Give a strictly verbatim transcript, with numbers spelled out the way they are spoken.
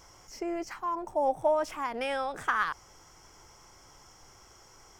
ชื่อช่อง Coco Channel ค่ะ